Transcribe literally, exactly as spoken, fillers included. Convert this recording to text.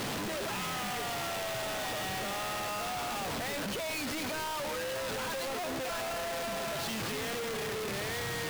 엠케이지가 올라가는 건가요? 지지에